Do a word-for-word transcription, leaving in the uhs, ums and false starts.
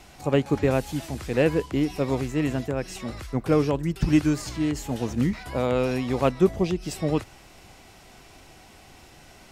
travail coopératif entre élèves et favoriser les interactions. Donc là aujourd'hui tous les dossiers sont revenus. Euh, il y aura deux projets qui seront retenus.